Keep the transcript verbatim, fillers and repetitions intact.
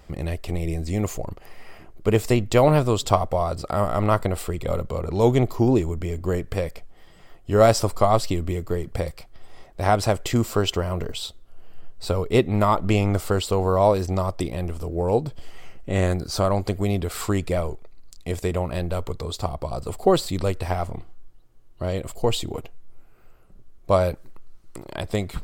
in a Canadiens uniform. But if they don't have those top odds, I'm not going to freak out about it. Logan Cooley would be a great pick. Juraj Slafkovsky would be a great pick. The Habs have two first rounders. So it not being the first overall is not the end of the world. And so I don't think we need to freak out if they don't end up with those top odds. Of course you'd like to have them, right? Of course you would. But I think